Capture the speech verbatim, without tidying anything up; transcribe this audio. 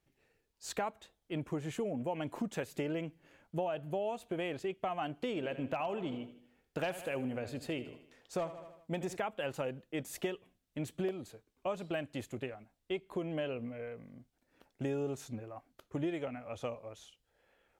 skabt en position, hvor man kunne tage stilling, hvor at vores bevægelse ikke bare var en del af den daglige drift af universitetet. Så, men det skabte altså et, et skel, en splittelse, også blandt de studerende. Ikke kun mellem øh, ledelsen eller politikerne og så os.